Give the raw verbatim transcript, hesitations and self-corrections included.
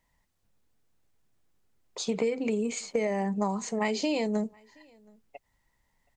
Que delícia! Nossa, imagina.